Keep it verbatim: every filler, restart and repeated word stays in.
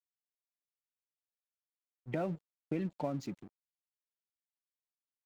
Dove film कौन सी थी?